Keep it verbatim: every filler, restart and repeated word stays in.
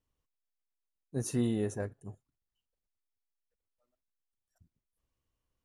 Sí, exacto.